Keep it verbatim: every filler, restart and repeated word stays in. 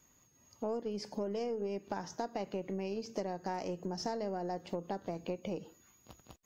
और इस खोले हुए पास्ता पैकेट में इस तरह का एक मसाले वाला छोटा पैकेट है।